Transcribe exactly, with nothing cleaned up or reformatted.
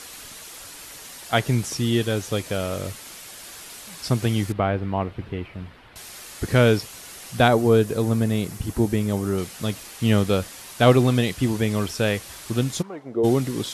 I can see it as like a something you could buy as a modification, because that would eliminate people being able to, like, you know, the that would eliminate people being able to say, well, then somebody can go into a